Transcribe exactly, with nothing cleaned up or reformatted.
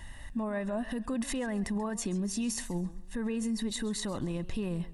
Moreover, her good feeling towards him was useful, for reasons which will shortly appear.